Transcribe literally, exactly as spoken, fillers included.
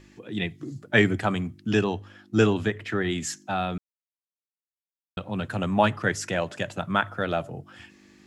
you know, overcoming little little victories um, on a kind of micro scale to get to that macro level.